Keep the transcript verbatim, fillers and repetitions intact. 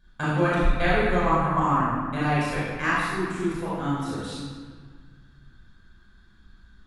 I'm going to put every girl on her honor, and I expect absolute truthful answers.